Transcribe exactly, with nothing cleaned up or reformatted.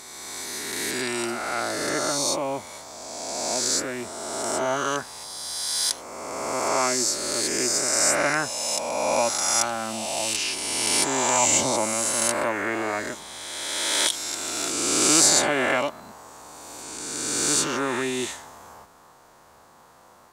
Oh, three, four, five, six, seven. But um, I don't really like it. This is how you get it. This is where we